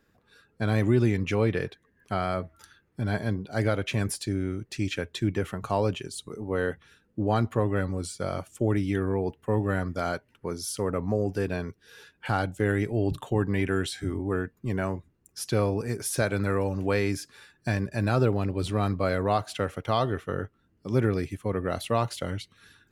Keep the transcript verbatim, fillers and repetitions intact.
and I really enjoyed it. Uh, and I and I got a chance to teach at two different colleges, where one program was a forty-year-old program that was sort of molded and had very old coordinators who were, you know, still set in their own ways. And another one was run by a rock star photographer. Literally, he photographs rock stars.